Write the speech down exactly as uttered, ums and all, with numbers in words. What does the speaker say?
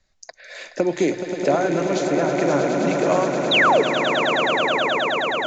طب اوكي، تعال نخش سريعا كده على امريكا. اه